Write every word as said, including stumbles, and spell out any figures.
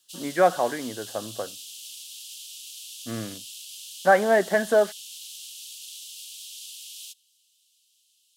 你就要考虑你的成本。嗯，那因为 Tensor